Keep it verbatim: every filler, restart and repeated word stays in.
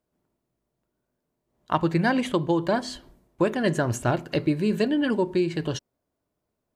Από την άλλη στον Bottas που έκανε jump start, επειδή δεν ενεργοποίησε το